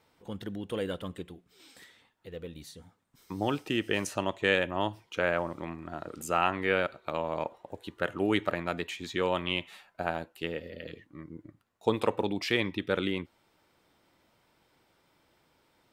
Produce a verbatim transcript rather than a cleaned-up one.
contributo l'hai dato anche tu ed è bellissimo. Molti pensano che, no, c'è un, un Zhang o, o chi per lui prenda decisioni eh, che mh, controproducenti per l'Inter.